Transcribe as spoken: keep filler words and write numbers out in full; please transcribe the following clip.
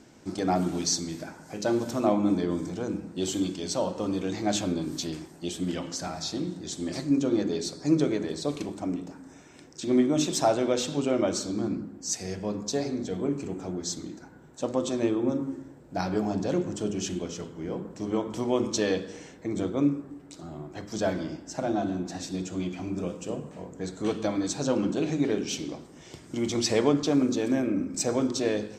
함께 나누고 있습니다. 팔 장부터 나오는 내용들은 예수님께서 어떤 일을 행하셨는지, 예수님의 역사하심, 예수님의 행정에 대해서, 행적에 대해서 기록합니다. 지금 읽은 십사 절과 십오 절 말씀은 세 번째 행적을 기록하고 있습니다. 첫 번째 내용은 나병 환자를 고쳐주신 것이었고요. 두, 두 번째 행적은 어, 백부장이 사랑하는 자신의 종이 병들었죠. 어, 그래서 그것 때문에 찾아온 문제를 해결해 주신 것. 그리고 지금 세 번째 문제는 세 번째